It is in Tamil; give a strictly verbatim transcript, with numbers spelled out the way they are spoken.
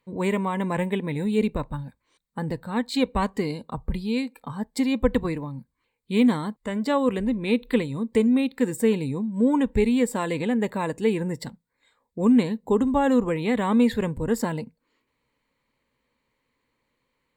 உயரமான மரங்கள் மேலேயும் ஏறி பார்ப்பாங்க. அந்த காட்சியை பார்த்து அப்படியே ஆச்சரியப்பட்டு போயிடுவாங்க. ஏன்னா தஞ்சாவூர்லேருந்து மேற்குலையும் தென்மேற்கு திசையிலையும் மூணு பெரிய சாலைகள் அந்த காலத்தில் இருந்துச்சான். ஒன்று கொடும்பாலூர் வழியாக ராமேஸ்வரம் போகிற சாலை,